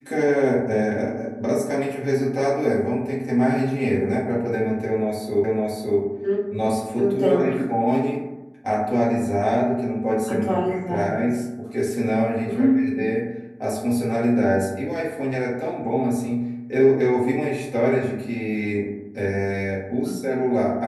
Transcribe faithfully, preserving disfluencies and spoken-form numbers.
Fica, é, basicamente o resultado é, vamos ter que ter mais dinheiro, né, para poder manter o nosso, o nosso, Hum, nosso futuro Então, iPhone atualizado, que não pode ser muito para atualizado. trás, porque senão a gente vai Uhum. perder as funcionalidades. E o iPhone era tão bom assim, eu, eu ouvi uma história de que é, o celular